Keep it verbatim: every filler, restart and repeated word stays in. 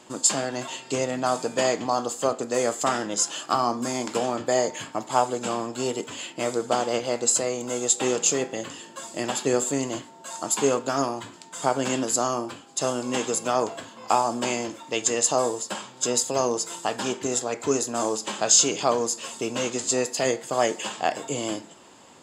Turning, getting out the back, motherfucker, they a furnace. Um, man, going back, I'm probably gonna get it. Everybody had to say, nigga, still tripping, and I'm still finna. I'm still gone, probably in the zone, telling niggas go. Oh man, they just hoes, just flows. I get this like Quiznos, I shit hoes. These niggas just take flight, I, and